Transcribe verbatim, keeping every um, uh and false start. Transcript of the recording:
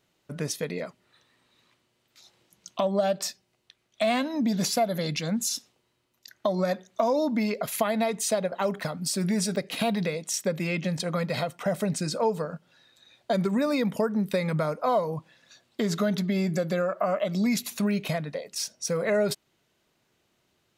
this video. I'll let N be the set of agents. I'll let O be a finite set of outcomes. So these are the candidates that the agents are going to have preferences over. And the really important thing about O is going to be that there are at least three candidates. So arrows